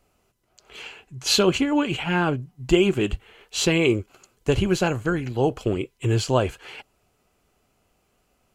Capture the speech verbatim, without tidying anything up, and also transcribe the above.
So here we have David saying that he was at a very low point in his life.